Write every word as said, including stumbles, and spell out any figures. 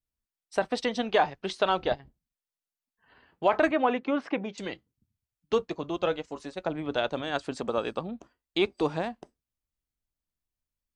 Surface tension क्या है, पृष्ठ तनाव क्या है? वाटर के मॉलिक्यूल्स के बीच में दो देखो दो तरह के फोर्सेस है, कल भी बताया था मैं, आज फिर से बता देता हूं। एक तो है